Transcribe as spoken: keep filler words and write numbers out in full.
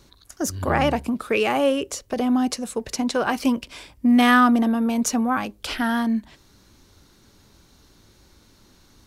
That's mm. great. I can create, but am I to the full potential? I think now I'm in a momentum where I can